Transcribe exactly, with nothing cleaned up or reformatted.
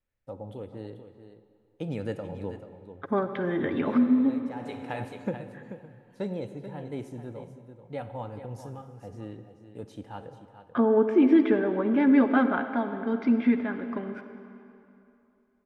找工作也是，哎，你有在找工作？哦，对对对，有。加减看减看，所以你也是看类似这种量化的公司吗？还是有其他的？哦，我自己是觉得我应该没有办法到能够进去这样的公司。